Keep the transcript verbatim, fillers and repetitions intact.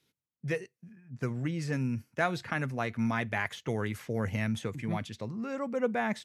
the the reason that was kind of like my backstory for him. So if you mm-hmm. want just a little bit of backstory,